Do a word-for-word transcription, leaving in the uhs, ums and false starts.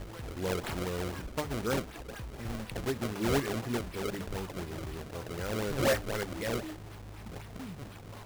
low to low. It's fucking great. Mm-hmm. It's like this weird, intimate, dirty place movie or something. I don't know if that's what it gets.